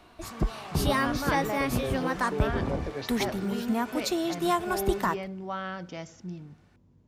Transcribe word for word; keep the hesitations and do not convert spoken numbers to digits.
Și am șase ani și jumătate. Tu știi, Mihnea, cu ce ești diagnosticat?